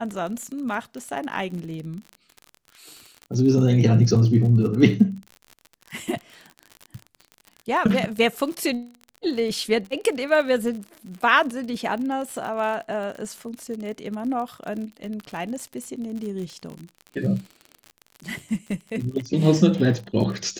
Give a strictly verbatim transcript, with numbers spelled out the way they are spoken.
ansonsten macht es sein Eigenleben. Also wir sind eigentlich auch nichts anderes wie Hunde, oder wie? Ja, wir, wir funktionieren nicht. Wir denken immer, wir sind wahnsinnig anders, aber äh, es funktioniert immer noch ein, ein kleines bisschen in die Richtung. Genau. Deswegen hast du nicht weit gebraucht.